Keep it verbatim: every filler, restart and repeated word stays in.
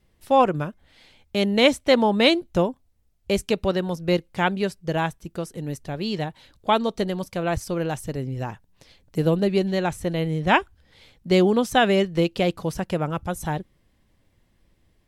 forma, en este momento es que podemos ver cambios drásticos en nuestra vida cuando tenemos que hablar sobre la serenidad. ¿De dónde viene la serenidad? De uno saber de que hay cosas que van a pasar